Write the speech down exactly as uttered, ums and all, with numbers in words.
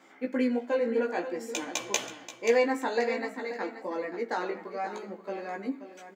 ఇప్పుడు ఈ ముక్కలు ఇందులో కలిపిస్తున్నాను. ఏవైనా చల్లగైనా సరే కలుపుకోవాలండి, తాలింపు కానీ ముక్కలు కానీ